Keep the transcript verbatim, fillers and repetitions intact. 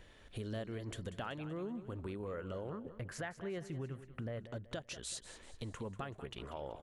He led her into the dining room when we were alone, exactly as he would have led a duchess into a banqueting hall.